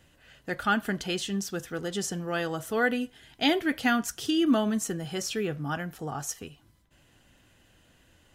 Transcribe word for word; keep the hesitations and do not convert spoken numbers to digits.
Their confrontations with religious and royal authority, and recounts key moments in the history of modern philosophy.